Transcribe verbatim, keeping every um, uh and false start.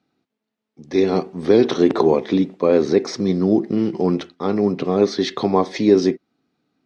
Der Weltrekord liegt bei sechs Minuten und einunddreißig Komma vier Sekunden.